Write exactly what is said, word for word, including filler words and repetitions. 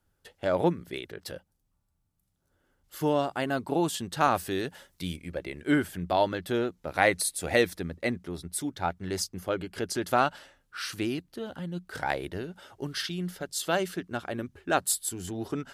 herumwedelte. Vor einer großen Tafel, die über den Öfen baumelte, bereits zur Hälfte mit endlosen Zutatenlisten vollgekritzelt war, schwebte eine Kreide und schien verzweifelt nach einem Platz zu suchen,